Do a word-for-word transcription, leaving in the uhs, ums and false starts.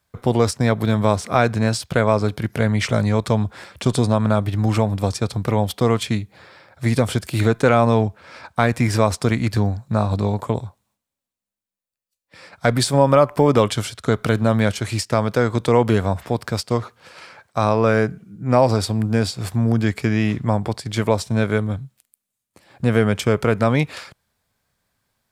Podlesný a budem vás aj dnes prevázať pri premýšľaní o tom, čo to znamená byť mužom v dvadsiatom prvom storočí. Vítam všetkých veteránov, aj tých z vás, ktorí idú náhodou okolo. Aj by som vám rád povedal, čo všetko je pred nami a čo chystáme, tak ako to robievam v podcastoch, ale naozaj som dnes v múde, kedy mám pocit, že vlastne nevieme, nevieme, čo je pred nami.